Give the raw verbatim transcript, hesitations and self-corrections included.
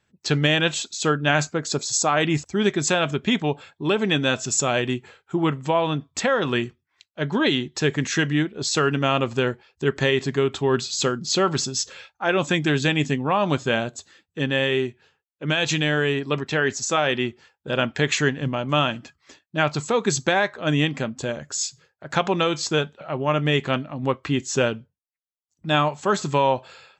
to manage certain aspects of society through the consent of the people living in that society who would voluntarily agree to contribute a certain amount of their, their pay to go towards certain services. I don't think there's anything wrong with that in a imaginary libertarian society that I'm picturing in my mind. Now, to focus back on the income tax, a couple notes that I want to make on, on what Pete said. Now, first of all,